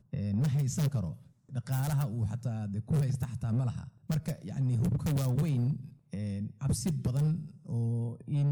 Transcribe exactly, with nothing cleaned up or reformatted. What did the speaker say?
ma haysan karo dhaqaalaha uu xataa ku haysta xataa malaha marka yani hubka waaweyn cabsi badan oo